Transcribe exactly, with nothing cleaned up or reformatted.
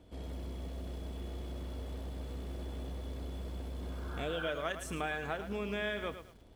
Also bei dreizehn Meilen Halbmondnähe